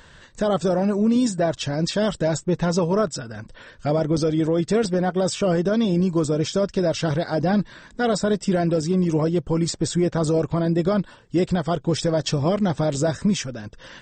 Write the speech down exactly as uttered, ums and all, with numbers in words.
طرفداران او نیز در چند شهر دست به تظاهرات زدند. خبرگزاری رویترز به نقل از شاهدان عینی گزارش داد که در شهر عدن در اثر تیراندازی نیروهای پلیس به سوی تظاهر کنندگان یک نفر کشته و چهار نفر زخمی شدند.